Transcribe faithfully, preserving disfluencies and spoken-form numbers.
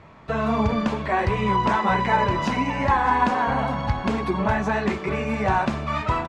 Um carinho pra marcar o dia, muito mais alegria.